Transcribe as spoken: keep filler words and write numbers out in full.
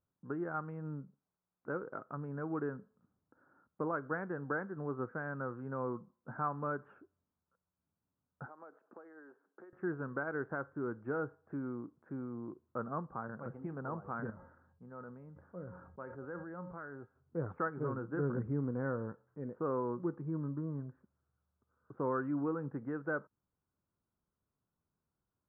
But yeah, I mean, that, I mean, it wouldn't. But like Brandon, Brandon was a fan of, you know, how much, how much players, pitchers, and batters have to adjust to to an umpire, like a human umpire. Yeah. You know what I mean? Oh, yeah. Like, because every umpire's yeah. strike zone is different. There's a human error in it. So with the human beings. So are you willing to give that